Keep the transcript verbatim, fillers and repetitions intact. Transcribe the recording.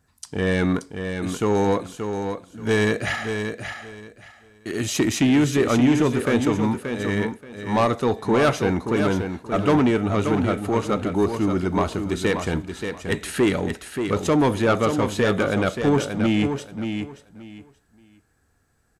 Um, um, so, so the the she, she used the unusual defence of uh, marital coercion, claiming her domineering husband had forced her to go through with the massive deception. It failed, but some observers have said that in a post-me